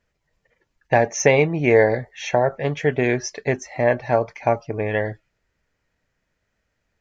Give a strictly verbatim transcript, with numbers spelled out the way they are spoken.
That same year, Sharp introduced its handheld calculator.